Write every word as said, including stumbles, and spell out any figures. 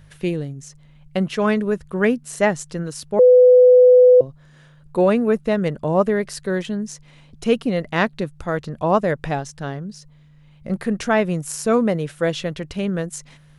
feelings and joined with great zest in the sport, going with them in all their excursions, taking an active part in all their pastimes, and contriving so many fresh entertainments